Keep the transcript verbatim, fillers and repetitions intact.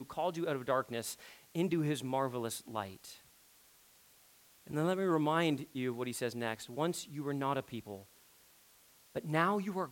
who called you out of darkness into his marvelous light. And then let me remind you of what he says next. Once you were not a people, but now you are